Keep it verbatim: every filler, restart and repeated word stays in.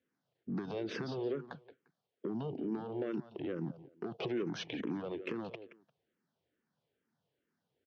Bedensel olarak onu normal, yani oturuyormuş gibi, uyanıkken